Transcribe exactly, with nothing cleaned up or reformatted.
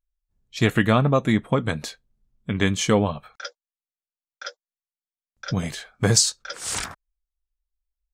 She had forgotten about the appointment and didn't show up. Wait, this?